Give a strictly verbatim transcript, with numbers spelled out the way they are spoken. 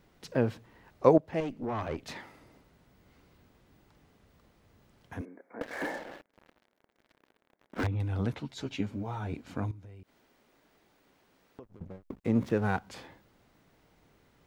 of opaque white. And bring in a little touch of white from the into that